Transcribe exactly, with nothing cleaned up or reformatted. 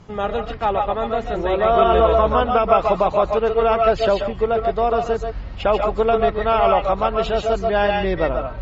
مردم که علاقمند هستند علاقمند به خاطر کل هر کس شوقی کل که دار است شوق کل میکنه علاقمند نشستن میاین میبرن.